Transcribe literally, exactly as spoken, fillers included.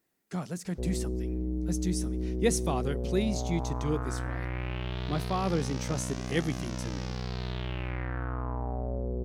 God, let's go do something. Let's do something. Yes, Father, it pleased you to do it this way. My Father has entrusted everything to me.